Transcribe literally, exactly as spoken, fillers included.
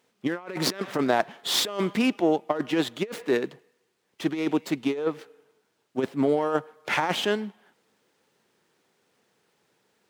You're not exempt from that. Some people are just gifted to be able to give with more passion